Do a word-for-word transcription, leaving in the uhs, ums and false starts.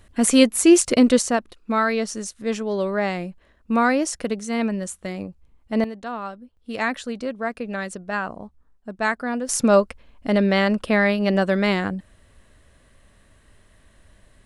As he had ceased to intercept Marius's visual array, Marius could examine this thing, and in the daub he actually did recognize a battle, a background of smoke, and a man carrying another man.